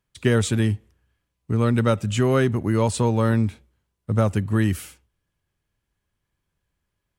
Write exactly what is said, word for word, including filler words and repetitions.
scarcity. We learned about the joy, but we also learned about the grief.